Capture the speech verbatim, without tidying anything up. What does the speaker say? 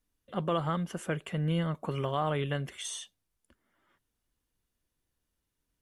Abṛaham taferka-nni akked lɣar yellan deg-s.